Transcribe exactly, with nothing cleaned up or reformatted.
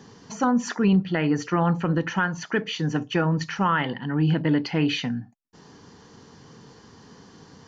Son's screenplay is drawn from the transcriptions of Jones' trial and rehabilitation.